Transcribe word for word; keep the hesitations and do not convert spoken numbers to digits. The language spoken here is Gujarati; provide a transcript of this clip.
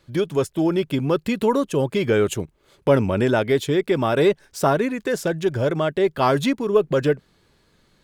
વિદ્યુત વસ્તુઓની કિંમતથી થોડો ચોંકી ગયો છું, પણ મને લાગે છે કે મારે સારી રીતે સજ્જ ઘર માટે કાળજીપૂર્વક બજેટ